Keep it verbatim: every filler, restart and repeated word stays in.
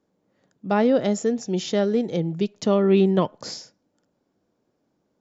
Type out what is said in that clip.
Bio Essence Michelin and Victorinox